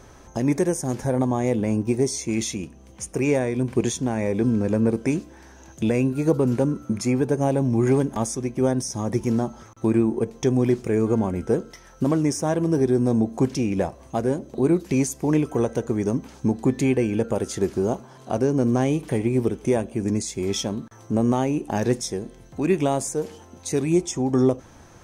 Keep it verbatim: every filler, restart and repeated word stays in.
അനിതര സാധാരണമായ ലൈംഗിക ശേഷി സ്ത്രീയായാലും പുരുഷനായാലും നിലനിർത്തി ലൈംഗിക ബന്ധം ജീവിതകാലം മുഴുവൻ ആസ്വദിക്കുവാൻ സാധിക്കുന്ന ഒരു ഒറ്റമൂലി പ്രയോഗമാണിത്. നമ്മൾ നിസ്സാരമെന്ന് കരുതുന്ന മുക്കുറ്റി ഇല, അത് ഒരു ടീസ്പൂണിൽ കൊള്ളത്തക്ക വിധം മുക്കുറ്റിയുടെ ഇല പറിച്ചെടുക്കുക. അത് നന്നായി കഴുകി വൃത്തിയാക്കിയതിന് ശേഷം നന്നായി അരച്ച് ഒരു ഗ്ലാസ് ചെറിയ ചൂടുള്ള